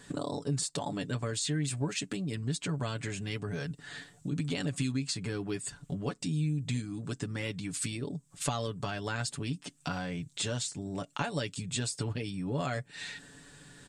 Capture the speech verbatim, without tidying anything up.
final installment of our series, Worshipping in Mister Rogers' Neighborhood. We began a few weeks ago with What Do You Do with the Mad You Feel? Followed by last week, I just li- I like you just the way you are.